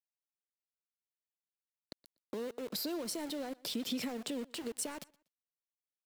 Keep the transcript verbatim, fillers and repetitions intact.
我我所以我现在就来提提看，就是这个家庭